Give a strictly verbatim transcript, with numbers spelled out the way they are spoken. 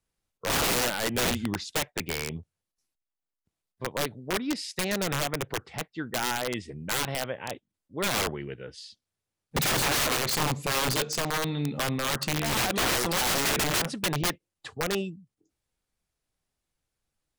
Right? I know that you respect the game, but like, where do you stand on having to protect your guys and not having? I where are we with this? If someone throws at someone on our team, yeah, I mean, someone has been hit twenty